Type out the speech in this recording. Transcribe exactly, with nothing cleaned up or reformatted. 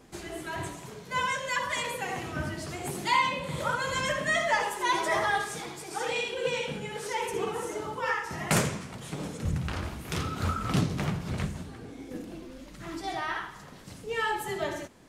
Wysłać? Nawet na fejsa nie możesz wysłać. Ej, ona nawet wydać nie może. Ojejku, jejku, nie ruszajcie, bo się popłaczę. Angela? Nie odzywaj się.